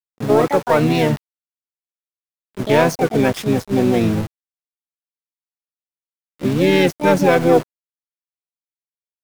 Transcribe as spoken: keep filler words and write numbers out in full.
वो तो पानी है, गैस का कनेक्शन इसमें नहीं है। ये इस तरह से आगे